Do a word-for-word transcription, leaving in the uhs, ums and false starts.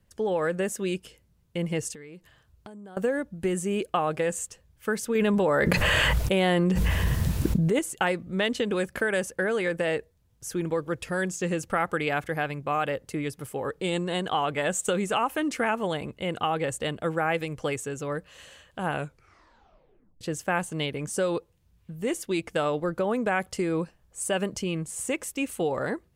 Explore this week in history. Another busy August for Swedenborg. And this, I mentioned with Curtis earlier that Swedenborg returns to his property after having bought it two years before in an August. So he's often traveling in August and arriving places, or uh, which is fascinating. So this week, though, we're going back to seventeen sixty-four.